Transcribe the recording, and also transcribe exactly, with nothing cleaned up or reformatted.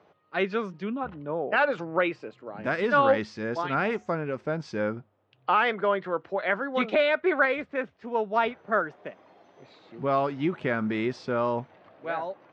I just do not know. That is racist, Ryan. That is no, racist, Ryan. And I find it offensive. I am going to report everyone... You can't be racist to a white person. Well, you can be, so... Well...